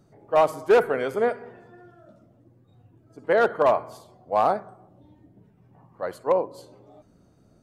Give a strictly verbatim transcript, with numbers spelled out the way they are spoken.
Cross is different, isn't it? It's a bear cross. Why? Christ rose.